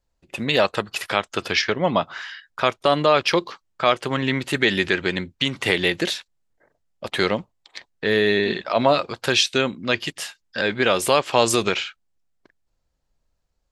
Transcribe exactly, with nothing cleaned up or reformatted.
Bitti mi? Ya tabii ki kartta taşıyorum ama karttan daha çok kartımın limiti bellidir benim. bin T L'dir atıyorum. Ee, ama taşıdığım nakit e, biraz daha fazladır.